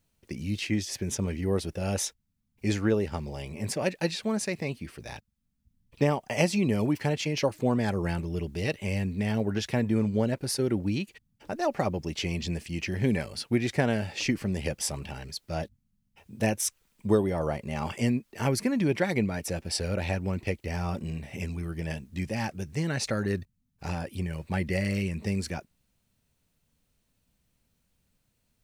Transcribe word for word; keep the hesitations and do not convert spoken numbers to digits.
that you choose to spend some of yours with us is really humbling. And so I, I just want to say thank you for that. Now, as you know, we've kind of changed our format around a little bit, and now we're just kind of doing one episode a week. Uh, that'll probably change in the future. Who knows? We just kind of shoot from the hip sometimes, but that's where we are right now. And I was going to do a Dragon Bites episode. I had one picked out, and, and we were going to do that. But then I started, uh, you know, my day, and things got